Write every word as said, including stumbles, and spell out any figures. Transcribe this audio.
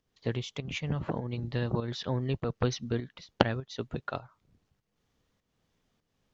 The distinction of owning the world's only purpose-built private subway car.